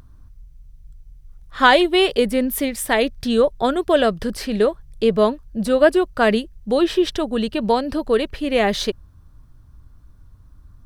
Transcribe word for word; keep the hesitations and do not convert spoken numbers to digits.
Highway এজেন্সির সাইটটিও অনুপলব্ধ ছিল এবং যোগাযোগকারী বৈশিষ্ট্যগুলিকে বন্ধ করে ফিরে আসে।